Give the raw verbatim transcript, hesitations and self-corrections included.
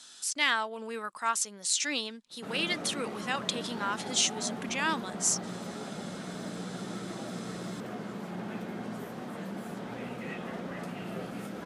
Now, when we were crossing the stream, he waded through it without taking off his shoes and pajamas.